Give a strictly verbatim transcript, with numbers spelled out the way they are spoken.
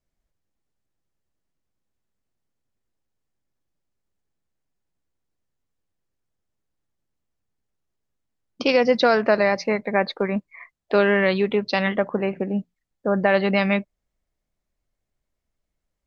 ঠিক আছে, চল তাহলে আজকে একটা কাজ করি, তোর ইউটিউব চ্যানেলটা খুলেই ফেলি। তোর দ্বারা যদি আমি